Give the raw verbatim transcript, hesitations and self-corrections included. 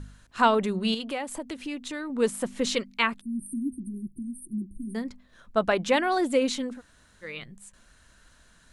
How do we guess at the future with sufficient accuracy to do this in the present, but by generalization from experience?